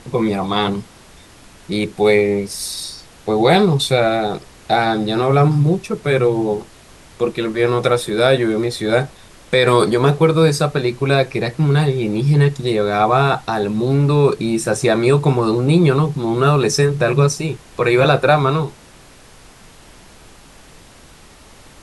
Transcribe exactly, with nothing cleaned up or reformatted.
con mi hermano. Y pues, pues bueno, o sea, ah, ya no hablamos mucho, pero porque él vive en otra ciudad, yo vivo en mi ciudad. Pero yo me acuerdo de esa película que era como una alienígena que llegaba al mundo y se hacía amigo como de un niño, ¿no? Como un adolescente, algo así. Por ahí va la trama, ¿no?